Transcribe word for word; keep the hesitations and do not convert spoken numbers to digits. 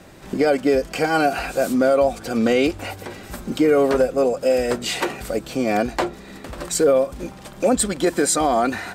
You got to get it kind of that metal to mate and get over that little edge if I can. So once we get this on,